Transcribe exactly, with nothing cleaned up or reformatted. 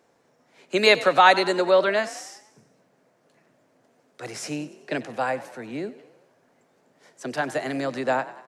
He may have provided in the wilderness, but is he going to provide for you? Sometimes the enemy will do that.